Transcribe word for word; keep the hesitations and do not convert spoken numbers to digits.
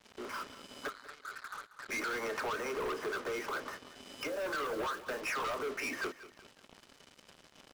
Featuring a tornado is in a basement. Get under a workbench or other piece of